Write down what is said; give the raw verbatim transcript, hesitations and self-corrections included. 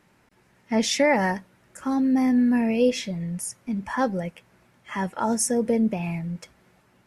Ashura commemorations in public have also been banned.